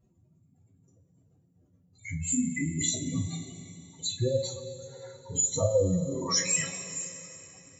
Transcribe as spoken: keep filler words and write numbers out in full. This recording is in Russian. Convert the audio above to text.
Птичьи песни, спят усталые игрушки.